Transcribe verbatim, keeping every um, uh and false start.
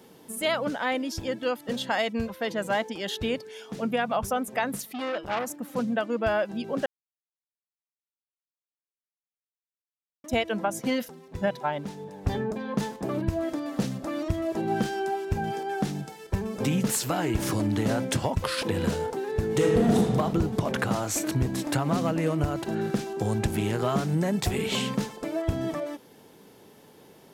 Sehr uneinig, ihr dürft entscheiden, auf welcher Seite ihr steht. Und wir haben auch sonst ganz viel rausgefunden darüber, wie unterschiedlich und was hilft. Hört rein. Die zwei von der Talkstelle. Der Buchbubble-Podcast mit Tamara Leonhardt und Vera Nentwich.